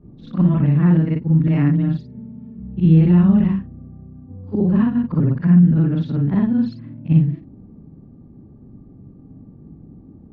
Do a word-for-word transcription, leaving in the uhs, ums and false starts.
como regalo de cumpleaños, y él ahora jugaba colocando los soldados en